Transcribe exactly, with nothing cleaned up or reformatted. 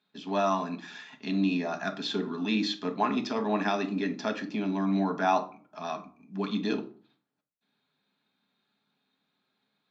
as well in in the uh, episode release. But why don't you tell everyone how they can get in touch with you and learn more about uh, what you do?